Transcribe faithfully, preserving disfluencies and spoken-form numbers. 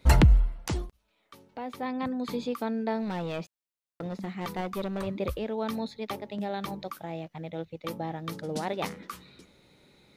Pasangan musisi kondang Maya pengusaha tajir melintir Irwan Musri tak ketinggalan untuk merayakan Idul Fitri bareng keluarga.